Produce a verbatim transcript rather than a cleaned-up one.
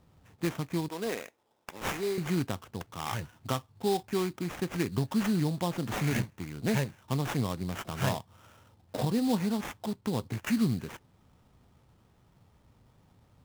で、先ほどね、市営住宅とか、はい、学校教育施設で ろくじゅうよんパーセント 占めるっていうね、はい、話がありましたが、はい、これも減らすことはできるんです